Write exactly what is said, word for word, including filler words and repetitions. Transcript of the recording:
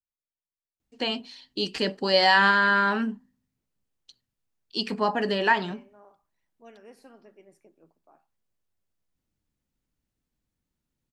y que pueda y que pueda perder el año. Sí, no. Bueno, de eso no te tienes que preocupar.